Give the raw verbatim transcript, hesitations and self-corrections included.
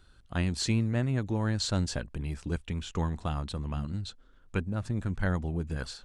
I have seen many a glorious sunset beneath lifting storm clouds on the mountains, but nothing comparable with this.